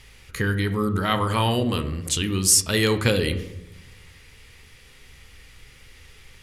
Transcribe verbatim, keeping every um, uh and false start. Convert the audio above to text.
Caregiver drive her home, and she was A-OK.